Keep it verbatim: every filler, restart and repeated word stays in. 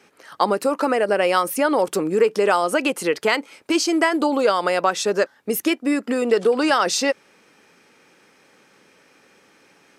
Amatör kameralara yansıyan hortum yürekleri ağza getirirken peşinden dolu yağmaya başladı. Misket büyüklüğünde dolu yağışı